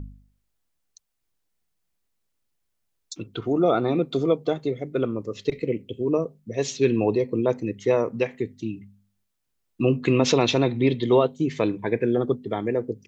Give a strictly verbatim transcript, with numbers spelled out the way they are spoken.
الطفولة، أنا أيام الطفولة بتاعتي بحب لما بفتكر الطفولة بحس بالمواضيع كلها كانت فيها ضحك كتير. ممكن مثلا عشان أنا كبير دلوقتي، فالحاجات اللي أنا كنت بعملها كنت